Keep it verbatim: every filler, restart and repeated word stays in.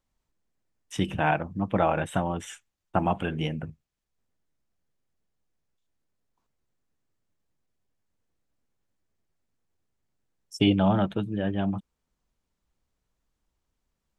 Sí, claro, no por ahora estamos, estamos aprendiendo. Sí, no, nosotros ya llevamos